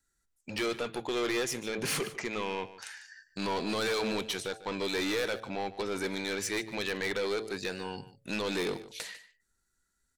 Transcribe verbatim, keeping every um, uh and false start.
Yo tampoco lo vería simplemente porque no, no, no leo mucho. O sea, cuando leía era como cosas de mi universidad y como ya me gradué, pues ya no, no leo.